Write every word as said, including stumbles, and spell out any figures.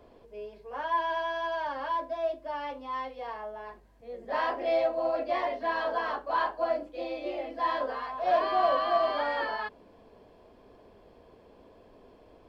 Зійшла, да й коня вяла, за гриву держала, по-конськи їжджала.